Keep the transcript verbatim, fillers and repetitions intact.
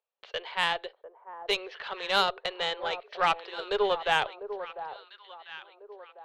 and had things coming up, and then like dropped in the middle of that